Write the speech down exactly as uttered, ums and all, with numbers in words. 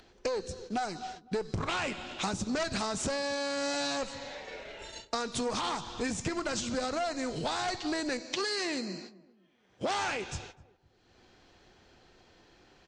eight, nine. The bride has made herself, and to her is given that she should be arrayed in white linen, clean, white.